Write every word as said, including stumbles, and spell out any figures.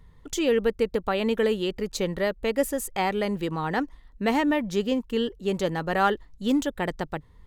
நூற்றி எழுபத்தெட்டு பயணிகளை ஏற்றிச் சென்ற பெகசஸ் ஏர்லைன் விமானம் மெஹமெட் ஜிகின்கில் என்ற நபரால் இன்று கடத்தப்பட்டது.